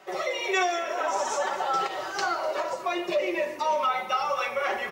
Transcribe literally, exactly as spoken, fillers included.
Penis! That's my penis! Oh my darling, where have you